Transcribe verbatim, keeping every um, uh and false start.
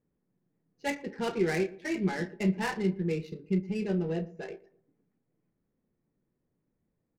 Check the copyright, trademark, and patent information contained on the website.